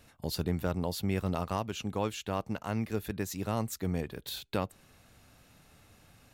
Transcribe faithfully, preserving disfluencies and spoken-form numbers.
Außerdem werden aus mehreren arabischen Golfstaaten Angriffe des Irans gemeldet. Da